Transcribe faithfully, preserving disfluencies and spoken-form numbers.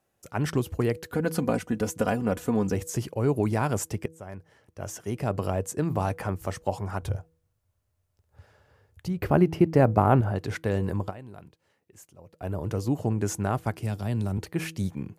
Anschlussprojekt könne zum Beispiel das dreihundertfünfundsechzig Euro Jahresticket sein, das Reker bereits im Wahlkampf versprochen hatte. Die Qualität der Bahnhaltestellen im Rheinland ist laut einer Untersuchung des Nahverkehr Rheinland gestiegen.